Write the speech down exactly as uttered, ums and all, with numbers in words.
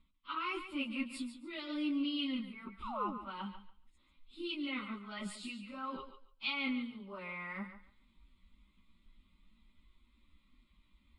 I think it's really mean of your papa. He never lets you go anywhere.